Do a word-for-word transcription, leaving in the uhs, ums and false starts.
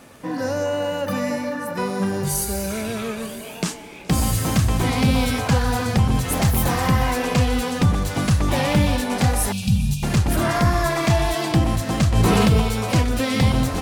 Love is the sun. People start fighting, angels crying. We can be